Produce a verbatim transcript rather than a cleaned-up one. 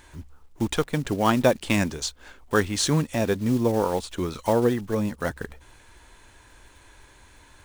who took him to Wyandotte, Kansas, where he soon added new laurels to his already brilliant record.